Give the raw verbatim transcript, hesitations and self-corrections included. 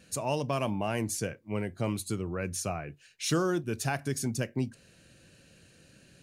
It's all about a mindset when it comes to the red side. Sure, the tactics and techniques